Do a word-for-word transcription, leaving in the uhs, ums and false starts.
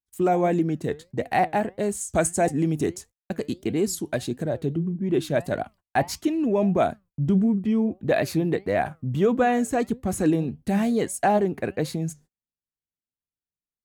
Flour Limited da I R S Pasta Limited aka ƙirƙire su a shekara ta dubu biyu da sha tara. A cikin Nuwamba dubu biyu da ashirin da ɗaya, biyo bayan sake fasalin ta hanyar tsarin ƙarƙashin